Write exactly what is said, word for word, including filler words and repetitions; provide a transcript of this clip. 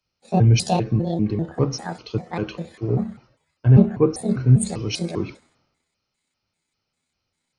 Filme stellten neben dem Kurzauftritt bei Truffaut einen kurzen künstlerischen Durchbruch.